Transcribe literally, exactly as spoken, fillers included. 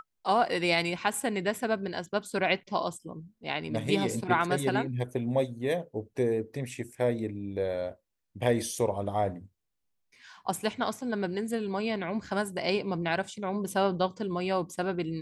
اه يعني حاسة ان ده سبب من اسباب سرعتها اصلا، يعني ما مديها هي انت السرعة تخيلي مثلا. انها في المية وبتمشي في هاي ال بهاي السرعة العالية. اصل احنا اصلا لما بننزل المية نعوم خمس دقايق ما بنعرفش نعوم بسبب ضغط المية وبسبب ان